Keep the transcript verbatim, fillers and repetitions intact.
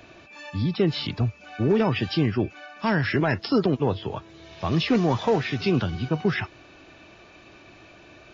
一键启动，无钥匙进入，二十迈自动落锁，防眩目后视镜等一个不少。